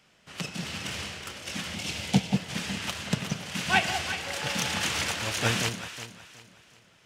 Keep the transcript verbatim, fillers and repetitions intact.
Fight! Fight!